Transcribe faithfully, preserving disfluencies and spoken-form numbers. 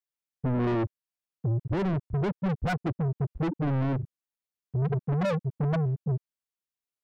to getting traditional practices completely new.